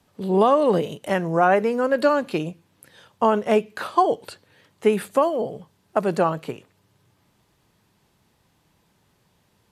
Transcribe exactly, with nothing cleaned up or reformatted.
lowly and riding on a donkey, on a colt, the foal of a donkey.